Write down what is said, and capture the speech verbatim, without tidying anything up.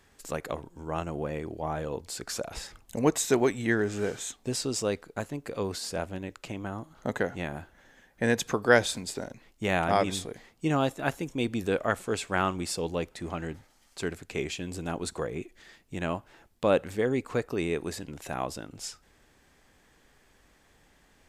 it's like a runaway wild success. And what's the, what year is this? This was like, I think oh seven it came out. Okay. Yeah. And it's progressed since then. Yeah. I obviously. Mean, you know, I, th- I think maybe the our first round we sold like two hundred certifications, and that was great, you know, but very quickly it was in the thousands.